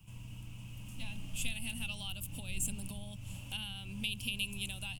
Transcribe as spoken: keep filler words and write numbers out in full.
Yeah, Shanahan had a lot of poise in the goal, um, maintaining, you know, that